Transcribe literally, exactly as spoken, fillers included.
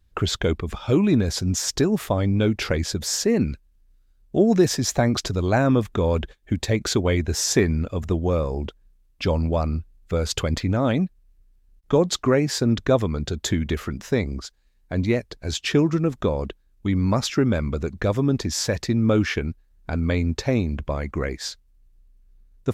microscope of holiness and still find no trace of sin. All this is thanks to the Lamb of God who takes away the sin of the world. John one, verse twenty-nine. God's grace and government are two different things, and yet, as children of God, we must remember that government is set in motion and maintained by grace. The